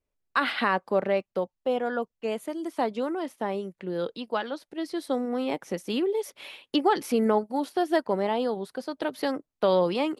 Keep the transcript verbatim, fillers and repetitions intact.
Ajá, correcto, pero lo que es el desayuno está incluido. Igual los precios son muy accesibles. Igual, si no gustas de comer ahí o buscas otra opción, todo bien.